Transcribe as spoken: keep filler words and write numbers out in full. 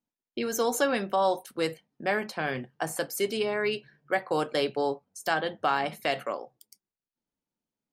He was also involved with Meritone, a subsidiary record label started by Federal.